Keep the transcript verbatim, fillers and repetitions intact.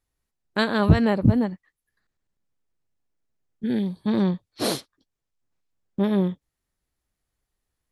Heeh, benar, benar. Mm-mm, mm-mm, mm-mm.